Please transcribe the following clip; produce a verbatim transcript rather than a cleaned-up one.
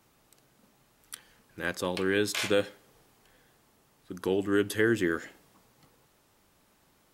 And that's all there is to the, the gold ribbed hare's ear.